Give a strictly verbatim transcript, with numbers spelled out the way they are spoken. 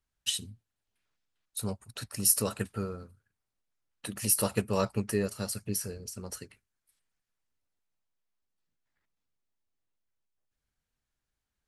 Chine. Justement, pour toute l'histoire qu'elle peut, toute l'histoire qu'elle peut raconter à travers ce pays, ça, ça m'intrigue.